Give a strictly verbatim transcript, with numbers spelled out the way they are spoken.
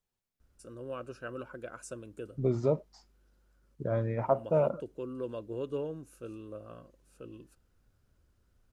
بس ان هم ما عرفوش يعملوا حاجة احسن من كده. بالظبط. يعني هم حتى. حطوا كل مجهودهم في ال في ال